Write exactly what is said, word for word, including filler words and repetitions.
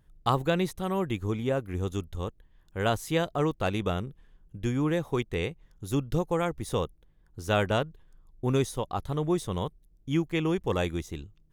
আফগানিস্তানৰ দীঘলীয়া গৃহযুদ্ধত ৰাছিয়া আৰু তালিবান দুয়োৰে সৈতে যুদ্ধ কৰাৰ পিছত জাৰ্দাদ ঊনৈশ আঠানব্বৈ চনত ইউকেলৈ পলাই গৈছিল।